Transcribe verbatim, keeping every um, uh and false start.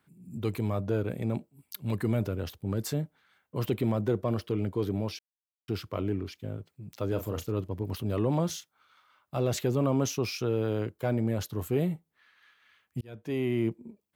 ντοκιμαντέρ, είναι mockumentary, ας το πούμε έτσι, ως ντοκιμαντέρ πάνω στο ελληνικό δημόσιο, στους υπαλλήλους και τα διάφορα στερεότυπα που έχουμε στο μυαλό μας, αλλά σχεδόν αμέσως ε, κάνει μια στροφή, γιατί